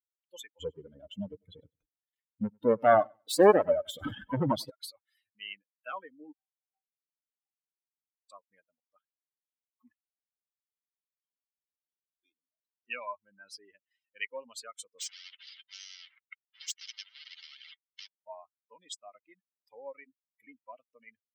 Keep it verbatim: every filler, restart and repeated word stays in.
tosi positiivinen jakso, mä tykkäsin. Mutta tuota, seuraava jakso, kolmas jakso, niin tää oli mun... Saat mieltä, mutta... Joo, mennään siihen. Eli kolmas jakso tossa... Tony Starkin, Thorin, Clint Bartonin,